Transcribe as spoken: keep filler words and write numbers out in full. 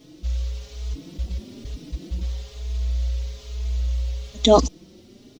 I don't